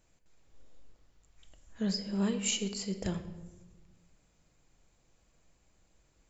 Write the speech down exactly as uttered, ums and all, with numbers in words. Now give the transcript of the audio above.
развивающие цвета